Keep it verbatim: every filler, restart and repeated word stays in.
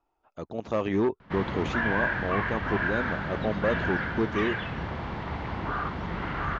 A contrario, d'autres Chinois n'ont aucun problème à combattre aux côtés.